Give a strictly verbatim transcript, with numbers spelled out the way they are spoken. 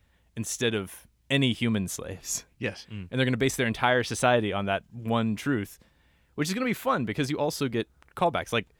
instead of any human slaves. Yes. Mm. And they're going to base their entire society on that one truth, which is going to be fun because you also get callbacks. Like,